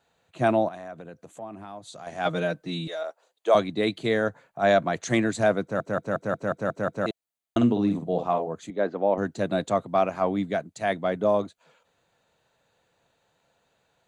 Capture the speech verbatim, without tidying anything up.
kennel. I have it at the fun house. I have it at the uh, doggy daycare. I have my trainers have it there, there, there, there, there, there, there, there. It's unbelievable how it works. You guys have all heard Ted and I talk about it, how we've gotten tagged by dogs.